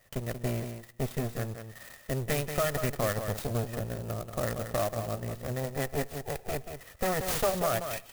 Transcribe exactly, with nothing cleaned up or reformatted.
looking at these issues and, and being trying to be part of the solution and not part of the problem on these. I mean, it, it, it, it, there is so much